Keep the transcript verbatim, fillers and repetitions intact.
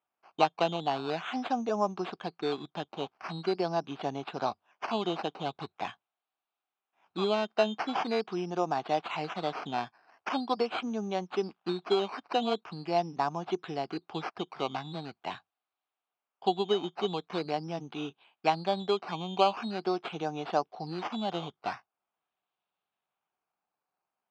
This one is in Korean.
약관의 나이에 한성병원 부속학교에 입학해 강제병합 이전에 졸업, 서울에서 개업했다. 이화학당 출신을 부인으로 맞아 잘 살았으나 천구백십육 년쯤 일제의 확정에 붕괴한 나머지 블라디 보스토크로 망명했다. 고국을 잊지 못해 몇 년 뒤 양강도 경은과 황해도 재령에서 공의 생활을 했다.